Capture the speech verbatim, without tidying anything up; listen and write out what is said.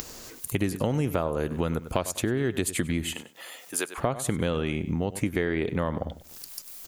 It is only valid when the posterior distribution is approximately multivariate normal.